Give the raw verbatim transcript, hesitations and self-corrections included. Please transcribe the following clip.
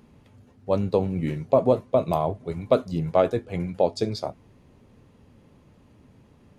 運動員不屈不撓、永不言敗的拼搏精神